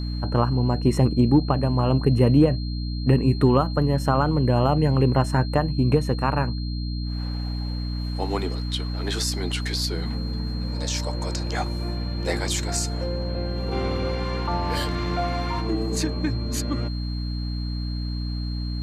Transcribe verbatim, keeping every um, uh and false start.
telah memaki sang ibu pada malam kejadian. Dan itulah penyesalan mendalam yang Lim rasakan hingga sekarang. 어머니 맞죠? 아니셨으면 좋겠어요. 때문에 죽었거든요. 내가 죽였어요.